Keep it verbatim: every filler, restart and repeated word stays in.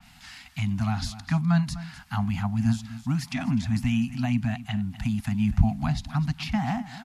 in the last government. And we have with us Ruth Jones, who is the Labour M P for Newport West and the chair